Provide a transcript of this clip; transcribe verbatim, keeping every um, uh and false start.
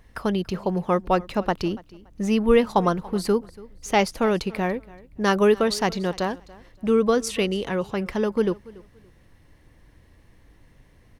শিক্ষানীতিসমূহৰ পক্ষপাতী, যিবোৰে সমান সুযোগ, স্বাস্থ্যৰ অধিকাৰ, নাগৰিকৰ স্বাধীনতা, দুৰ্বল শ্ৰেণী আৰু সংখ্যালঘু লোক